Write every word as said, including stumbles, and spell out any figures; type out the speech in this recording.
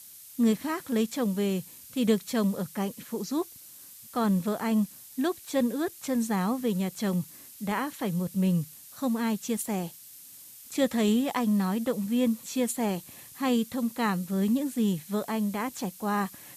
Người khác lấy chồng về thì được chồng ở cạnh phụ giúp. Còn vợ anh lúc chân ướt chân ráo về nhà chồng đã phải một mình, không ai chia sẻ. Chưa thấy anh nói động viên, chia sẻ hay thông cảm với những gì vợ anh đã trải qua